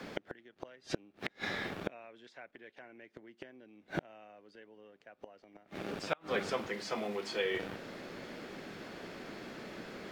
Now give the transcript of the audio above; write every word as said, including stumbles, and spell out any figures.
a pretty good place, and uh, I was just happy to kind of make the weekend, and uh, was able to capitalize on that. It sounds like something someone would say